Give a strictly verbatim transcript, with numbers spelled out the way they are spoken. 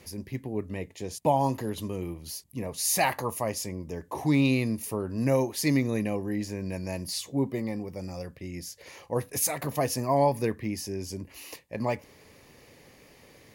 And people would make just bonkers moves, you know, sacrificing their queen for no seemingly no reason and then swooping in with another piece, or sacrificing all of their pieces. And, and like,